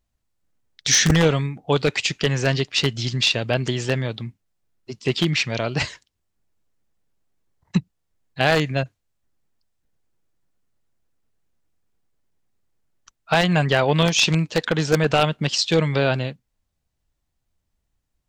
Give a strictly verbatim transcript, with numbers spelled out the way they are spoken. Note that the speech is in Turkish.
Düşünüyorum o da küçükken izlenecek bir şey değilmiş ya. Ben de izlemiyordum. Zekiymişim herhalde. Aynen. Aynen ya onu şimdi tekrar izlemeye devam etmek istiyorum ve hani